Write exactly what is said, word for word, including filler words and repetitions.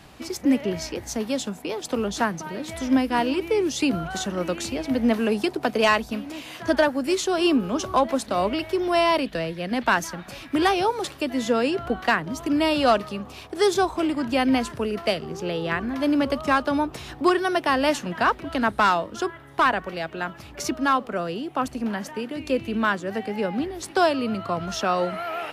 στην εκκλησία της Αγίας Σοφίας στο Λος Άντζελες, τους μεγαλύτερους ύμνους της Ορθοδοξίας με την ευλογία του Πατριάρχη. Θα τραγουδήσω ύμνους όπως το «Όγλικη μου εαρή το έγενε πάσε». Μιλάει όμως και για τη ζωή που κάνει στη Νέα Υόρκη. «Δεν ζω χολιγουντιανές πολυτέλειες», λέει η Άννα, «δεν είμαι τέτοιο άτομο. Μπορεί να με καλέσουν κάπου και να πάω. Ζω πάρα πολύ απλά. Ξυπνάω πρωί, πάω στο γυμναστήριο και ετοιμάζω εδώ και δύο μήνες το ελληνικό μου σοου».